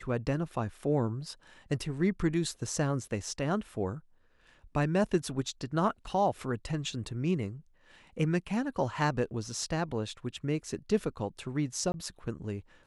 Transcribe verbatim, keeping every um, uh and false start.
to identify forms and to reproduce the sounds they stand for, by methods which did not call for attention to meaning, a mechanical habit was established which makes it difficult to read subsequently